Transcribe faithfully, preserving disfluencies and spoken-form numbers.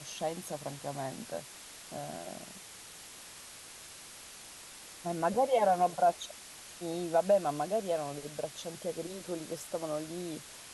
scienza, francamente. Eh, ma magari erano braccia... Sì, vabbè, ma magari erano dei braccianti agricoli che stavano lì